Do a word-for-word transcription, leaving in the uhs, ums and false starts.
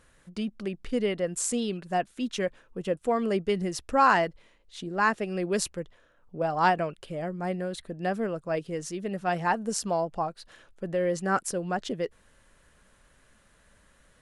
deeply pitied and seamed that feature which had formerly been his pride, she laughingly whispered, "Well, I don't care. My nose could never look like his, even if I had the smallpox, for there is not so much of it."